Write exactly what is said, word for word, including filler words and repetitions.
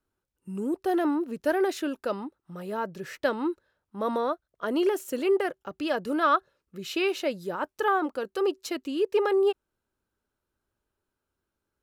नूतनं वितरणशुल्कं मया दृष्टम्, मम अनिलसिलिण्डर् अपि अधुना विशेषयात्रां कर्तुम् इच्छति इति मन्ये।